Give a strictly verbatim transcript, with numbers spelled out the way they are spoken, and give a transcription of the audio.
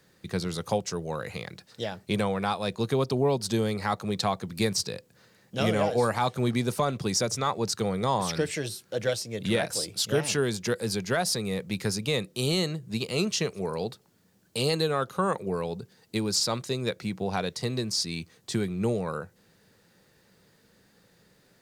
because there's a culture war at hand. Yeah. You know, we're not like, look at what the world's doing. How can we talk against it? No, you know, yes. Or how can we be the fun police? That's not what's going on. Scripture's addressing it directly. Yes, Scripture yeah. is is addressing it because, again, in the ancient world and in our current world, it was something that people had a tendency to ignore.